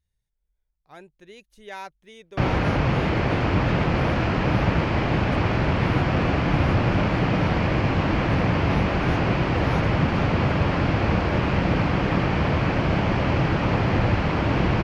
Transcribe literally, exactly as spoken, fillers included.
अंतरिक्ष यात्री द्वारा देल गेल